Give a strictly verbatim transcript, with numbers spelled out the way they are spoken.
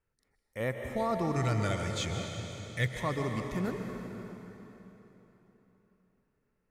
에콰도르란 나라가 있죠. 에콰도르 밑에는